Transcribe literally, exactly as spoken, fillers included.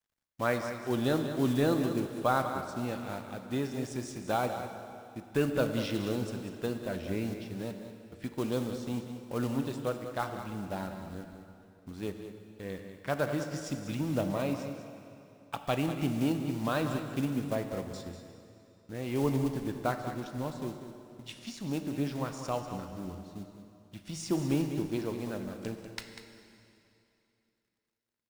Mas olhando, olhando de fato assim, a, a desnecessidade de tanta vigilância, de tanta gente, né? Eu fico olhando assim, olho muito a história de carro blindado, né? Vamos dizer, é, cada vez que se blinda mais, aparentemente mais o crime vai para você, né? Eu ando muito de táxi, eu vejo, nossa, eu, dificilmente eu vejo um assalto na rua, assim. Dificilmente eu vejo alguém na, na frente